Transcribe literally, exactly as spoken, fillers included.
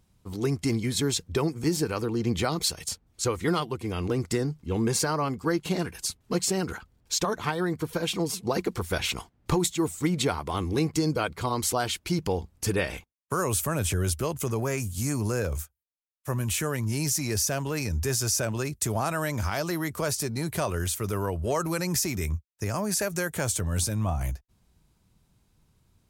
Of LinkedIn users don't visit other leading job sites. So if you're not looking on LinkedIn, you'll miss out on great candidates like Sandra. Start hiring professionals like a professional. Post your free job on linkedin dot com slash people today. Burrow's furniture is built for the way you live. From ensuring easy assembly and disassembly to honoring highly requested new colors for their award-winning seating, they always have their customers in mind.